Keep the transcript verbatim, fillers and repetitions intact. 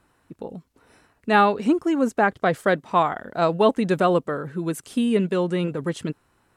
people. Now, Hinckley was backed by Fred Parr, a wealthy developer who was key in building the Richmond